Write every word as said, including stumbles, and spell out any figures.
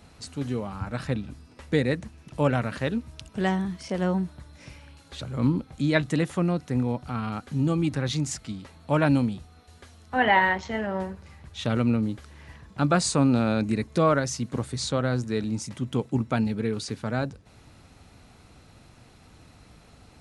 estudio a Rachel Pérez. Hola, Rachel. Hola, shalom. Shalom. Y al teléfono tengo a Nomi Drazinski. Hola, Nomi. Hola, shalom. Shalom, Nomi. Ambas son uh, directoras y profesoras del Instituto Ulpan Hebreo Sefarad